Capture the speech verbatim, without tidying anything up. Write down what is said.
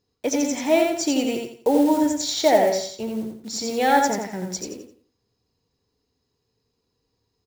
It is home to the oldest church in Juniata County.